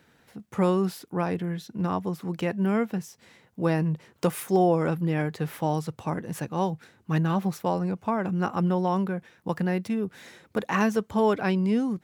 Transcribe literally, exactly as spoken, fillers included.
Prose writers, novels will get nervous when the floor of narrative falls apart. It's like, oh, my novel's falling apart. I'm not. I'm no longer. What can I do? But as a poet, I knew